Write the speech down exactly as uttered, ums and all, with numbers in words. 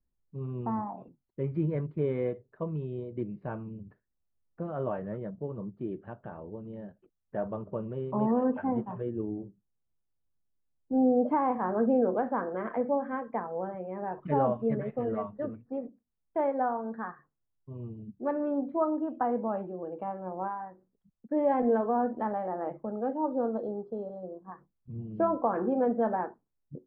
อืมใช่แต่จริงๆ เอ็ม เค เคเขามีดิ่มซำก็อร่อยนะอย่างพวกขนมจีบฮักเก๋าพวกเนี้ยแต่บางคนไม่อ๋อไม่เคยสั่งนี่จะใช่ค่ะไม่รู้อืมใช่ค่ะบางทีหนูก็สั่งนะไอ้พวกห้าเก๋าอะไรเงี้ยแบบเคยชอบกินลองใช่ไหมเคยไอ้พวกเนี้ยลองใช่ไหมจุ๊บจิ๊บเคยลองค่ะ อืมมันมีช่วงที่ไปบ่อยอยู่เหมือนกันแบบว่าเพื่อนแล้วก็อะไรหลายๆคนก็ชอบชวนไปเอ็มเคอะไรอย่างเงี้ยค่ะอืมช่วงก่อนที่มันจะแบบ